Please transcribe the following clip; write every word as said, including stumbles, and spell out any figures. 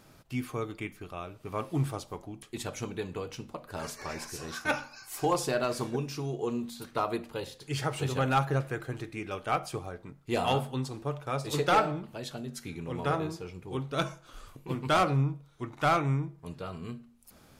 Die Folge geht viral. Wir waren unfassbar gut. Ich habe schon mit dem deutschen Podcastpreis gerechnet. Vor Serdar Somuncu und David Brecht. Ich habe schon darüber nachgedacht, wer könnte die Laudatio halten ja. auf unseren Podcast. Ich und hätte dann ja Reich Ranitzky genommen, und dann, aber der ist ja schon tot. Und dann, und dann, und dann, und dann,